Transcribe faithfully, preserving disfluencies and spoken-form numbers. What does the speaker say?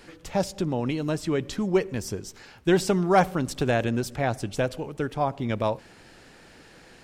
testimony unless you had two witnesses. There's some reference to that in this passage. That's what they're talking about.